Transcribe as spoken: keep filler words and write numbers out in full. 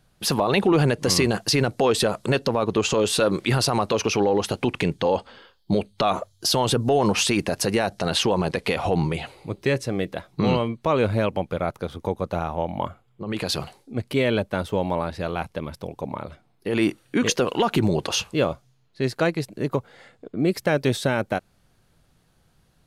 se vaan niin kuin lyhennettäisiin mm. siinä, siinä pois ja nettovaikutus olisi ihan sama, että olisiko sulla ollut sitä tutkintoa, mutta se on se bonus siitä, että sä jäät tänne Suomeen tekee hommia. Mutta tiedätkö mitä? Mulla mm. on paljon helpompi ratkaisu koko tähän hommaan. No mikä se on? Me kielletään suomalaisia lähtemästä ulkomaille. Eli yksi ja, lakimuutos? Joo. Siis kaikista, niin kuin, miksi täytyy säätää?